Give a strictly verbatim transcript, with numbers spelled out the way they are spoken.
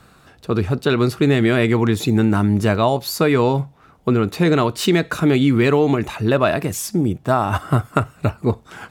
저도 혀 짧은 소리 내며 애교 부릴 수 있는 남자가 없어요. 오늘은 퇴근하고 치맥하며 이 외로움을 달래봐야겠습니다. 라고